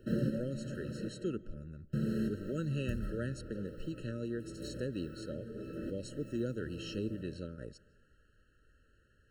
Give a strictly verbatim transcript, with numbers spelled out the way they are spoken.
cross trees, he stood upon them, with one hand grasping the peak halyards to steady himself, whilst with the other he shaded his eyes.